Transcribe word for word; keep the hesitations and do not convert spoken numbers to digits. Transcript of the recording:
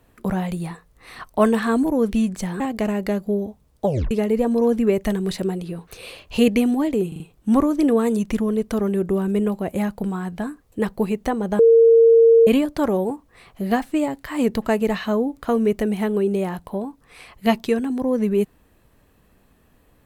Ũraria. Ona ha mũrũthi nja ngarangagwo. Tiga rĩrĩa mũrũthi wetana mũcemanio. Hĩndĩ ĩmwe rĩ, mũrũthi nĩ wanyitirwo nĩ toro nĩ ũndũ wa mĩnoga ya kũmatha na kũhĩta mathaa. Ĩrĩ o toro, gabĩa kahĩtũkagĩra hau kaumĩte mĩhang'o-inĩ yako, gakĩona mũrũthi wĩ